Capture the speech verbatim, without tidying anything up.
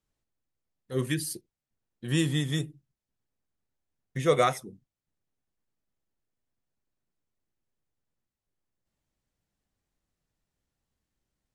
Eu vi, isso- vi, vi, vi. Que jogaço, mano.